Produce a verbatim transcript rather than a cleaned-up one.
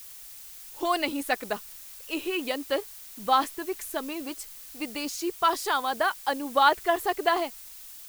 ਹੋ ਨਹੀਂ ਸਕਦਾ! ਇਹ ਯੰਤਰ ਵਾਸਤਵਿਕ ਸਮੇਂ ਵਿੱਚ ਵਿਦੇਸੀ ਭਾਸ਼ਾਵਾਂ ਦਾ ਅਨੁਵਾਦ ਕਰ ਸਕਦਾ ਹੈ?